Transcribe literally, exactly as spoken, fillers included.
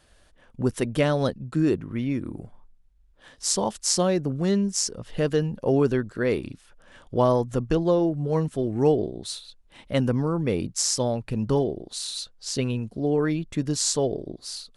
with the gallant good Ryu. Soft sigh the winds of heaven o'er their grave, while the billow mournful rolls, and the mermaid's song condoles, singing glory to the souls